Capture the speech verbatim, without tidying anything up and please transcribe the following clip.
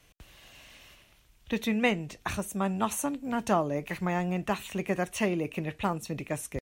Rydw i'n mynd achos mae'n noson Nadolig ac mae angen dathlu gyda'r teulu cyn i'r plant fynd i gysgu.